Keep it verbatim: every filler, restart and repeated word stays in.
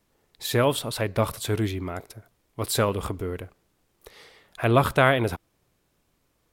Zelfs als hij dacht dat ze ruzie maakten, wat zelden gebeurde. Hij lag daar in het